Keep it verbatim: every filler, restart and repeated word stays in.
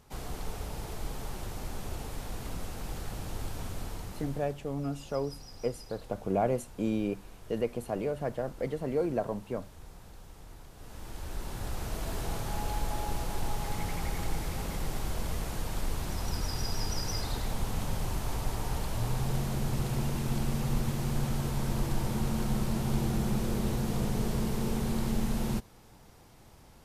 Siempre ha hecho unos shows espectaculares y desde que salió, o sea, ya, ella salió y la rompió.